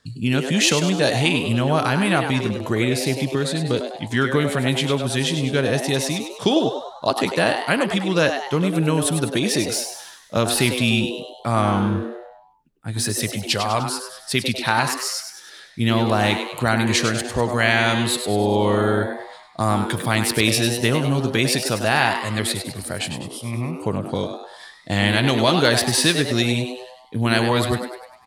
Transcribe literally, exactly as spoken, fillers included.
You know, if you showed me that, hey, you know what, I may not be the greatest safety person, but if you're going for an entry-level position, you got an S T S C, cool, I'll take that. I know people that don't even know some of the basics of safety, um, like I said, safety jobs, safety tasks, you know, like grounding assurance programs or um, confined spaces. They don't know the basics of that, and they're safety professionals, mm-hmm. quote unquote. And I know one guy specifically, when I was working,